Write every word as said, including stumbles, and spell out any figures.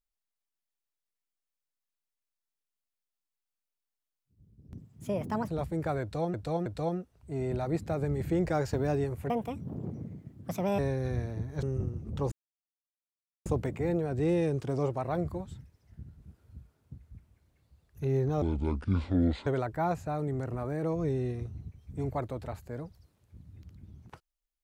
Sí, estamos en la finca de Tom, Tom, Tom, y la vista de mi finca que se ve allí enfrente, pues se ve eh, es un trozo pequeño allí entre dos barrancos. Y nada, pues aquí solo se ve la casa, un invernadero y, y un cuarto trastero.